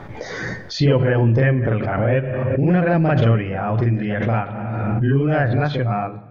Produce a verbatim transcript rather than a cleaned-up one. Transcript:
Si ho preguntem pel carrer, una gran majoria ho tindria clar: l'una és nacional